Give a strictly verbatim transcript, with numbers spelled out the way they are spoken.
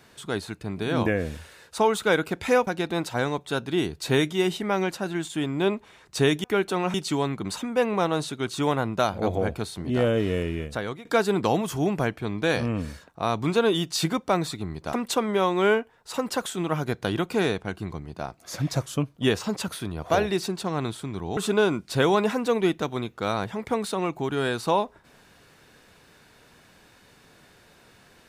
수가 있을 텐데요. 네. 서울시가 이렇게 폐업하게 된 자영업자들이 재기의 희망을 찾을 수 있는 재기 결정을 지원금 삼백만 원씩을 지원한다라고 어허. 밝혔습니다. 예, 예, 예. 자, 여기까지는 너무 좋은 발표인데 음. 아, 문제는 이 지급 방식입니다. 삼천 명을 선착순으로 하겠다 이렇게 밝힌 겁니다. 선착순? 예, 선착순이요. 빨리 신청하는 순으로. 서울시는 재원이 한정돼 있다 보니까 형평성을 고려해서